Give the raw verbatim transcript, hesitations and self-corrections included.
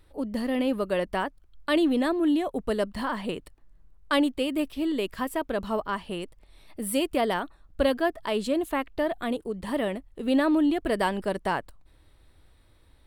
उद्धरणे वगळतात आणि विनामूल्य उपलब्ध आहेत आणि ते देखील लेखाचा प्रभाव आहेत जे त्याला प्रगत ऐजेनफॅक्टर आणि उद्धरण विनामूल्य प्रदान करतात.